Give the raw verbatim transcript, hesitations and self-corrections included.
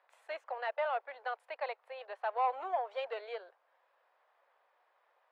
C'est ce qu'on appelle un peu l'identité collective, de savoir, nous, on vient de l'île.